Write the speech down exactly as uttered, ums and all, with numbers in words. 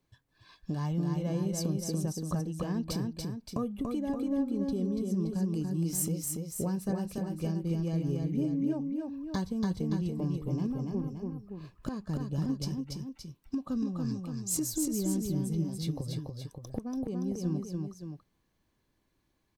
Ng'ayongera yeesonzeza ku kaliga nti ojjukira bulungi nti emyezi mukaaga egiyise wansalako ebigambo ebyali ebibi ennyo ate nga temiriiko mutwe n'amagulu. Kaakaliga nti mukama wange sisuubira nti nze nakikola kubanga emyezi